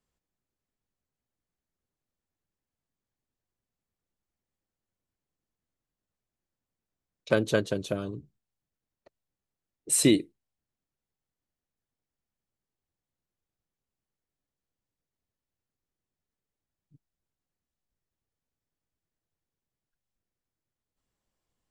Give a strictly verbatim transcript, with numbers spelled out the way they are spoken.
Chan, chan, chan, chan. Sí,